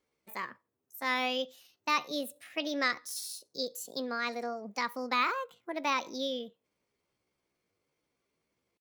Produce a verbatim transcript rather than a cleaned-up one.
So that is pretty much it in my little duffel bag. What about you?